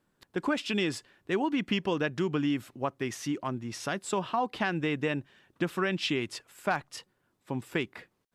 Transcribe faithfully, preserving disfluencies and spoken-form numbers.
The question is, there will be people that do believe what they see on these sites, so how can they then differentiate fact from fake?